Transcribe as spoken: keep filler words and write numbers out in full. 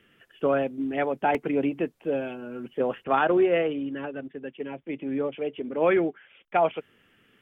što je, evo, taj prioritet se ostvaruje i nadam se da će nastaviti u još većem broju. Kao što